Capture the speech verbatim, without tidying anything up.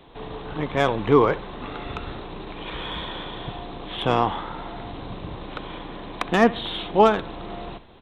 I think that'll do it. So that's what